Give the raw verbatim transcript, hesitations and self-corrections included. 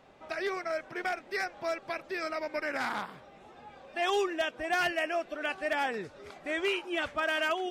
treinta y uno del primer tiempo del partido de La Bombonera. De un lateral al otro lateral. De Viña para Araújo.